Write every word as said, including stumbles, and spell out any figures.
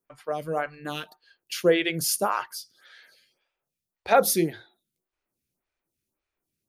forever. I'm not trading stocks. Pepsi.